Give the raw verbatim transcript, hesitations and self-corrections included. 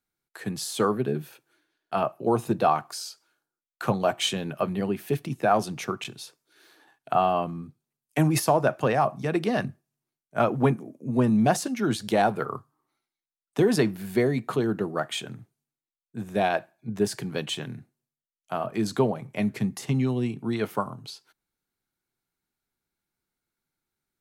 conservative, uh, Orthodox collection of nearly fifty thousand churches. Um, and we saw that play out yet again. Uh, when when messengers gather, there is a very clear direction that this convention uh, is going and continually reaffirms.